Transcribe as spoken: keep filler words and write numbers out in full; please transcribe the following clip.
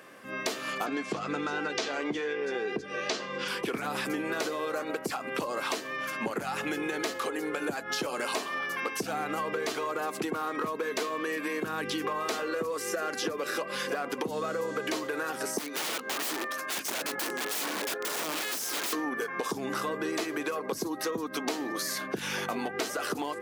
میفهمه من ها جنگه که رحمی ندارم به تنپاره ها، ما رحمی نمی کنیم به لجاره ها. ما تنها بگاه رفتیم همراه بگاه میریم هرکی با حله و سر جا بخوا، درد باور رو به دود نخ سینه با خون خوابیدی بیدار با سوت اتوبوس، اما به زخمات